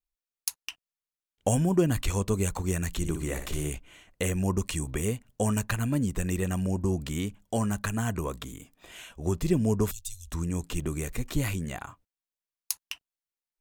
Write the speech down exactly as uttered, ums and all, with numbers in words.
O mundu ena kihoto gya kugĩa na kindu giake, e mundu kiumbe ona kana manyitanĩire na mundu ũngĩ ona kana andu angĩ. Gũtirĩ mundu ũbatiĩ gũtunywo kindu giake kĩa hinya.